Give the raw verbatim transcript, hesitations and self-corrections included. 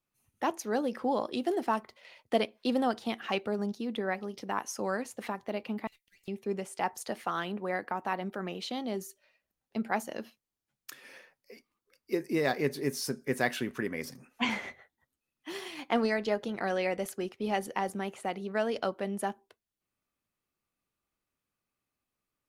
That's really cool. Even the fact that it even though it can't hyperlink you directly to that source, the fact that it can kind of bring you through the steps to find where it got that information is impressive. It, yeah, it's it's it's actually pretty amazing. And we were joking earlier this week because, as Mike said, he really opens up